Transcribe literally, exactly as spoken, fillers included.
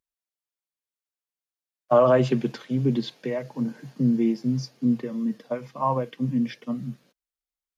Zahlreiche Betriebe des Berg- und Hüttenwesens und der Metallverarbeitung entstanden.